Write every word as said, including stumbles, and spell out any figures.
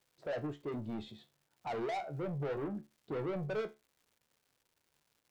στρατούς και εγγύησεις. Αλλά δεν μπορούν και δεν πρέπει